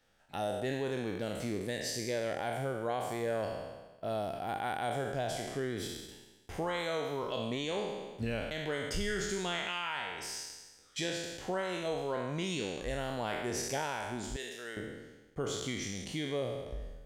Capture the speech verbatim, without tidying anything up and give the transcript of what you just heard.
I've been with him. We've done a few events together. I've heard Raphael, uh, I, I've heard Pastor Cruz pray over a meal yeah. and bring tears to my eyes just praying over a meal. And I'm like, this guy who's been through persecution in Cuba,